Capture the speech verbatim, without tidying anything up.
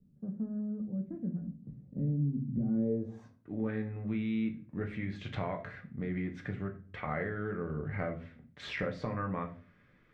for her or treasure her. And guys, when we refuse to talk, maybe it's because we're tired or have stress on our mind.